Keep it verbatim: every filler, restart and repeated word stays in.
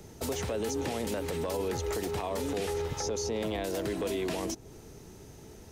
Established by this point that the bow is pretty powerful, so seeing as everybody wants